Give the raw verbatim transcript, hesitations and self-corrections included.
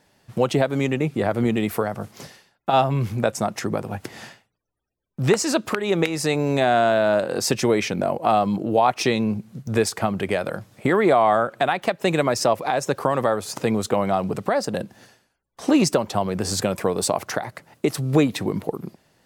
Once you have immunity, you have immunity forever. Um, that's not true, by the way. This is a pretty amazing uh, situation, though, um, watching this come together. Here we are, and I kept thinking to myself, as the coronavirus thing was going on with the president, please don't tell me this is going to throw this off track. It's way too important.